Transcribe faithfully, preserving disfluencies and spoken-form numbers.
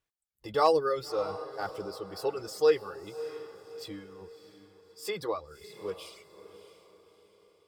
the Dolorosa, after this, would be sold into slavery to sea dwellers, which